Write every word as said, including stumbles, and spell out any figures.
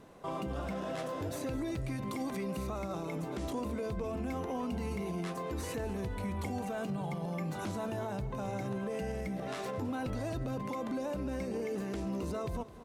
Celui qui trouve une femme trouve le bonheur, on dit. Celle qui trouve un homme n'a jamais à parler. Malgré mes problèmes, nous avons